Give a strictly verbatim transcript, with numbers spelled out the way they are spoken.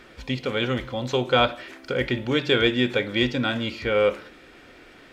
v týchto väžových koncovkách, ktoré keď budete vedieť, tak viete na nich